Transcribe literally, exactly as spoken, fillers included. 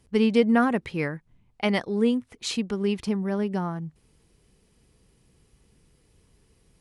but he did not appear, and at length she believed him really gone.